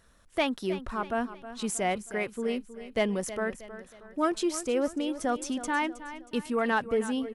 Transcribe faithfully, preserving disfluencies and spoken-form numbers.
"Thank you, Papa," she said gratefully, then whispered, "Won't you stay with me till tea time, if you are not busy?